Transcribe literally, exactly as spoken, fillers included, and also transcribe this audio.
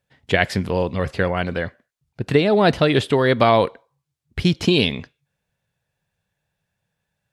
Jacksonville, North Carolina there. But today I want to tell you a story about PTing.